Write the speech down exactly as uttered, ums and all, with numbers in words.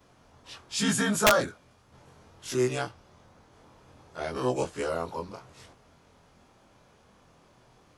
She's inside. Senior, I remember go fair and come back.